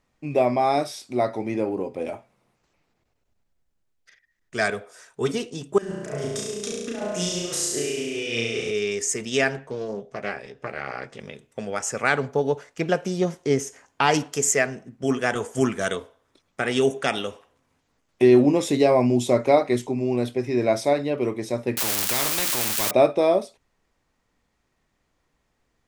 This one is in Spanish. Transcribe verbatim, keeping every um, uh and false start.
Da más la comida europea. Claro. Oye, y cuéntame, ¿qué, qué platillos eh, serían como para, para que me, como va a cerrar un poco, qué platillos es, hay que sean búlgaros búlgaros para yo buscarlos? Eh, uno se llama moussaka, que es como una especie de lasaña, pero que se hace con carne, con patatas.